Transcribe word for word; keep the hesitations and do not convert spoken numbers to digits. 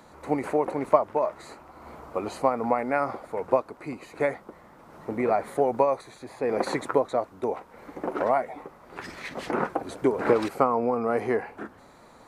twenty-four, twenty-five bucks. But let's find them right now for a buck a piece, okay? It's gonna be like four bucks. Let's just say like six bucks out the door. All right, let's do it. Okay, we found one right here.